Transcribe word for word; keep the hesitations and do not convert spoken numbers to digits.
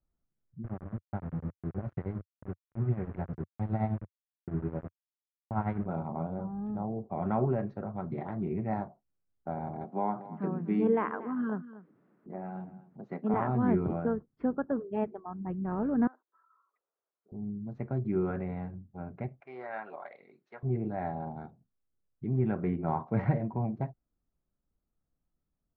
Nhưng mà nó tầm thì nó sẽ được giống như là làm từ khoai lang, từ khoai mà họ Ờ, nấu họ nấu lên, sau đó họ giã nhuyễn ra và vo thành từng Trời, nghe viên. lạ quá ha. Dạ, nó sẽ Nghe lạ có quá à, chị dừa. chưa chưa có từng nghe tới món bánh đó luôn á. ừm, nó sẽ có dừa nè và các cái à, loại giống như là giống như là bì ngọt vậy em cũng không chắc.